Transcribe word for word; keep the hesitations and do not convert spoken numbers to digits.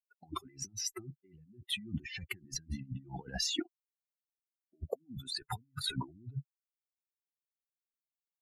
entre les instincts et la nature de chacun des individus en relation. Au cours de ces premières secondes,